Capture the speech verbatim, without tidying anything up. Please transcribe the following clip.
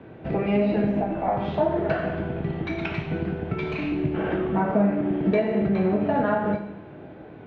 Pomiješam sa kašom. Nakon deset minuta nazad